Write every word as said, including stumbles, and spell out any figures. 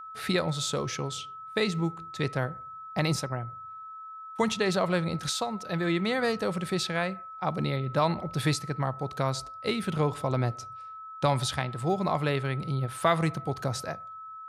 via onze socials, Facebook, Twitter en Instagram. Vond je deze aflevering interessant en wil je meer weten over de visserij? Abonneer je dan op de Vist ik het maar podcast Even droogvallen met. Dan verschijnt de volgende aflevering in je favoriete podcast app.